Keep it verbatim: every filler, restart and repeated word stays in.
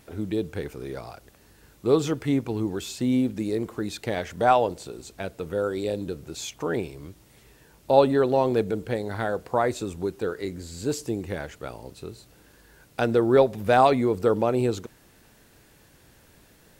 who did pay for the yacht. Those are people who received the increased cash balances at the very end of the stream. All year long, they've been paying higher prices with their existing cash balances, and the real value of their money has gone.